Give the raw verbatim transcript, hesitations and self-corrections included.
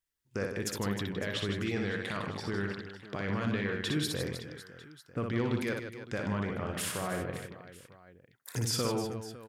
that it's going to actually be in their account and cleared by Monday or Tuesday, they'll be able to get that money on Friday. And so